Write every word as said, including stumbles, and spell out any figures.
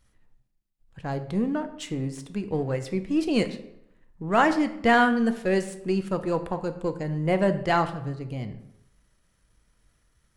But I do not choose to be always repeating it. Write it down in the first leaf of your pocket-book and never doubt of it again.